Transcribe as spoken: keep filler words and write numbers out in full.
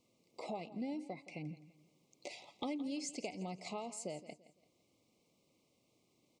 Quite nerve-wracking. I'm used to getting my car serviced.